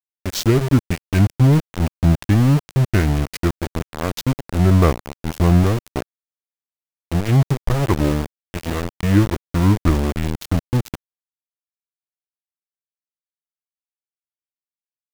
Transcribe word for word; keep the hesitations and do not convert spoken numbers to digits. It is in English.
said that the intimate and continued companionship of an oxen and a mouse is unnatural, and incompatible with the idea of durability and simplicity.